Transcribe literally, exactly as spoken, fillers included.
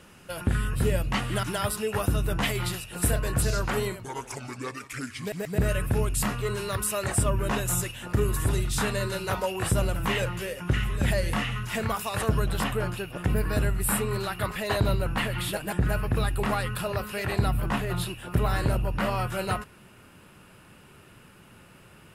Uh, yeah, now, now it's new with other pages. Step into the ring. Me metaphoric speaking, and I'm sounding so realistic. Bruce Lee chinning, and I'm always on a flip it. Hey, and my thoughts are descriptive. Vivid every scene like I'm painting on a picture. Ne never black and white, color fading off a pitch and flying up above, and I.